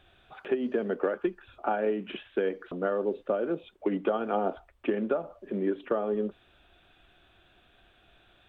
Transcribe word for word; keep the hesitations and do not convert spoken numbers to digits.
Key demographics, age, sex, marital status. We don't ask gender in the Australian